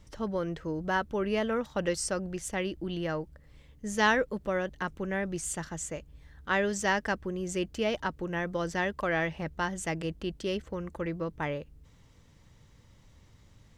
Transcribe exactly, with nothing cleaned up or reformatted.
বন্ধু বা পৰিয়ালৰ সদস্যক বিচাৰি উলিয়াওক যাৰ ওপৰত আপোনাৰ বিশ্বাস আছে আৰু যাক আপুনি যেতিয়াই আপোনাৰ বজাৰ কৰাৰ হেঁপাহ জাগে তেতিয়াই ফোন কৰিব পাৰে।